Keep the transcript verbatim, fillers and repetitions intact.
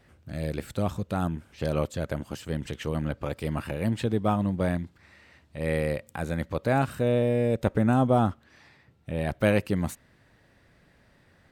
לפתוח אותם, שאלות שאתם חושבים שקשורים לפרקים אחרים שדיברנו בהם. אז אני פותח את הפינה הבאה, הפרק עם...